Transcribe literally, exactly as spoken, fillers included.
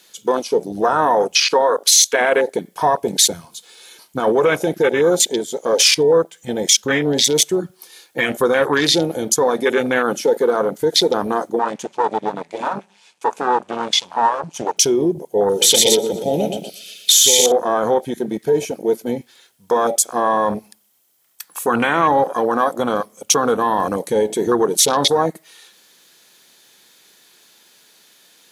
It's a bunch of loud, sharp, static, and popping sounds. Now, what I think that is, is a short in a screen resistor. And for that reason, until I get in there and check it out and fix it, I'm not going to plug it in again for fear of doing some harm to a tube or some other component. So I hope you can be patient with me. But um, for now, uh, we're not going to turn it on, okay, to hear what it sounds like.